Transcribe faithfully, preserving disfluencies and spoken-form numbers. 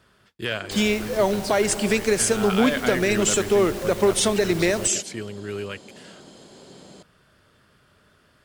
Yeah, que yeah. é um país que vem crescendo uh, muito I, I também no setor da produção de alimentos.